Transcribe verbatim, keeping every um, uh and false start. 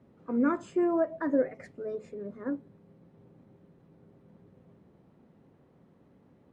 I'm not sure what other explanation we have.